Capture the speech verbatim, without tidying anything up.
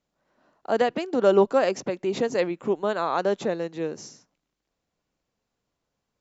adapting to the local expectations and recruitment are other challenges